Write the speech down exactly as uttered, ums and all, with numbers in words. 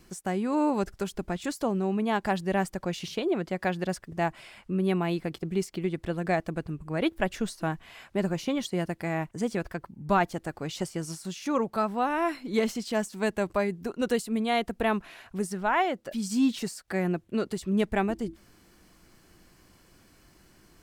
Стою, вот кто что почувствовал, но у меня каждый раз такое ощущение, вот я каждый раз, когда мне мои какие-то близкие люди предлагают об этом поговорить, про чувства, у меня такое ощущение, что я такая, знаете, вот как батя такой, сейчас я засучу рукава, я сейчас в это пойду. Ну, то есть меня это прям вызывает физическое, ну, то есть мне прям это...